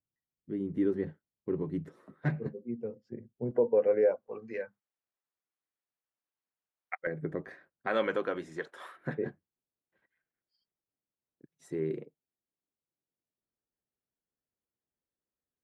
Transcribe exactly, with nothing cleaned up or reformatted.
veintidós, mira, por poquito. Por poquito, sí. Muy poco en realidad, por un día. A ver, te toca. Ah, no, me toca a mí, sí es cierto. Sí. Dice,